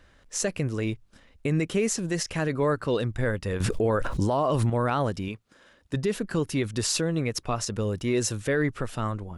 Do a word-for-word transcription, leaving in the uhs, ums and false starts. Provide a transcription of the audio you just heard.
Secondly, in the case of this categorical imperative, or law of morality, the difficulty of discerning its possibility is a very profound one.